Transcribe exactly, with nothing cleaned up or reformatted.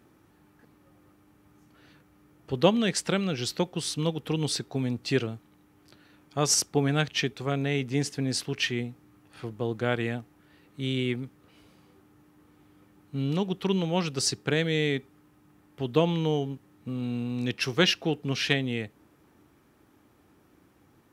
Подобна екстремна жестокост много трудно се коментира. Аз споменах, че това не е единственият случай в България и много трудно може да се приеме подобно нечовешко отношение